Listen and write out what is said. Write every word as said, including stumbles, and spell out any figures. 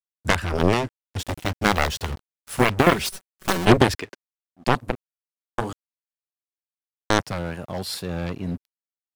Daar gaan we nu een stukje naar luisteren. Voor Dorst van Limp Bizkit. Dat later als uh, in